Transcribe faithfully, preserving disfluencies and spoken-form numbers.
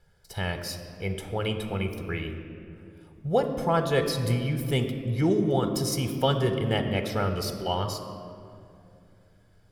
tax in twenty twenty-three. What projects do you think you'll want to see funded in that next round of S P L O S?